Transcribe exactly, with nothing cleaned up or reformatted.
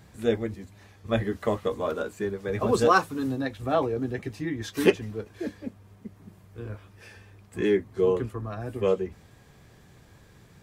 Then when you make a cock up like that, seeing if anyone... I was laughing in the next valley. I mean, I could hear you screeching, but... yeah. Dear God. Looking for my address. Buddy.